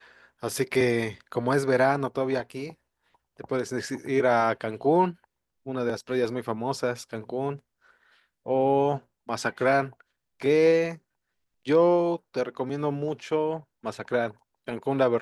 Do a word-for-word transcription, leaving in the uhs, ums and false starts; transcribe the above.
Así que como es verano todavía aquí, te puedes deci- ir a Cancún, una de las playas muy famosas, Cancún, o Mazatlán, que yo te recomiendo mucho Mazatlán. Cancún, la verdad.